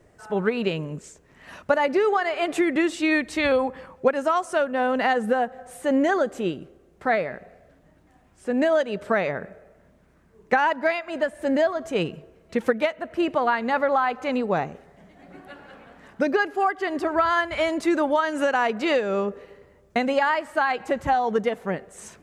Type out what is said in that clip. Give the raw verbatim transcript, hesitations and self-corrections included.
Gospel readings. But I do want to introduce you to what is also known as the senility prayer. Senility prayer. God, grant me the senility to forget the people I never liked anyway. The good fortune to run into the ones that I do, and the eyesight to tell the difference.